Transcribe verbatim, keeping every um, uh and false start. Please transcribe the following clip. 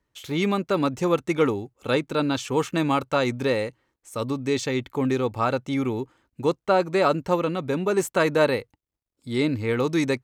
ಶ್ರೀಮಂತ ಮಧ್ಯವರ್ತಿಗಳು ರೈತ್ರನ್ನ ಶೋಷ್ಣೆ ಮಾಡ್ತಾ ಇದ್ರೆ ಸದುದ್ದೇಶ ಇಟ್ಕೊಂಡಿರೋ ಭಾರತೀಯ್ರು ಗೊತ್ತಾಗ್ದೇ ಅಂಥವ್ರನ್ನ ಬೆಂಬಲಿಸ್ತಾ ಇದಾರೆ. ಏನ್ ಹೇಳೋದು ಇದಕ್ಕೆ!